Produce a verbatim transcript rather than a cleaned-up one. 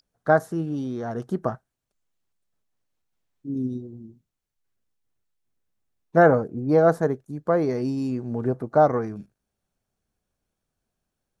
casi Arequipa. Y claro, y llegas a Arequipa y ahí murió tu carro. Y